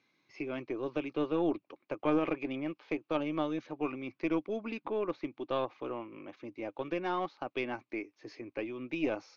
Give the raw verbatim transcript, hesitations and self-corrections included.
Básicamente dos delitos de hurto. De acuerdo al requerimiento efectuado a la misma audiencia por el Ministerio Público, los imputados fueron en definitiva condenados a penas de sesenta y un días